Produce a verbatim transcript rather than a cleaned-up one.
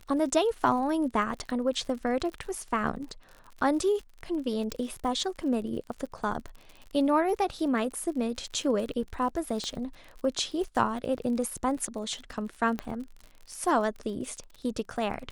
On the day following that on which the verdict was found, Undy convened a special committee of the club in order that he might submit to it a proposition which he thought it indispensable should come from him. So, at least, he declared.